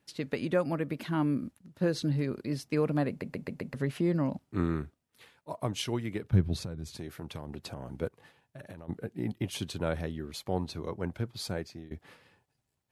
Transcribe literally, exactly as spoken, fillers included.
But you don't want to become the person who is the automatic dick, dick, dick, dick every funeral. Mm. I'm sure you get people say this to you from time to time, but and I'm interested to know how you respond to it. When people say to you,